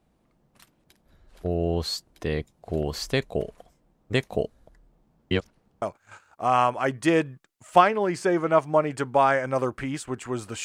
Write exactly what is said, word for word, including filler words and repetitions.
こうして、こうして、こう。で、こう。Yep. Um, I did finally save enough money to buy another piece, which was the